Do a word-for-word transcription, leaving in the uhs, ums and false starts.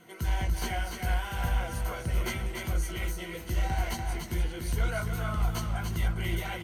Последними дня, теперь же все равно, а мне приятно.